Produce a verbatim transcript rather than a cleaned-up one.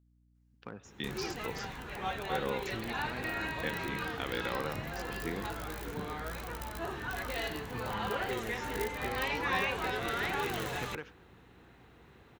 Pues piensas todo. Pero, en fin, a ver, ahora vamos contigo. ¿Qué pref-